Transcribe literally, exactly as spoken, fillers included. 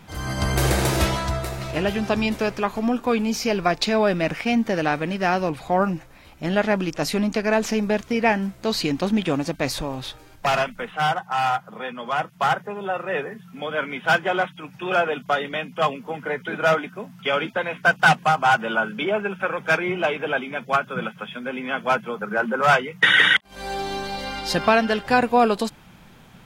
El Ayuntamiento de Tlajomulco inicia el bacheo emergente de la avenida Adolf Horn. En la rehabilitación integral se invertirán doscientos millones de pesos. Para empezar a renovar parte de las redes, modernizar ya la estructura del pavimento a un concreto hidráulico, que ahorita en esta etapa va de las vías del ferrocarril, ahí de la línea cuatro, de la estación de línea cuatro del Real del Valle. Separan del cargo a los dos